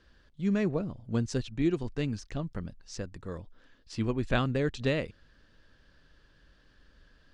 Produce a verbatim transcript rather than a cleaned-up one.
"You may well, when such beautiful things come from it," said the girl. "See what we found there today."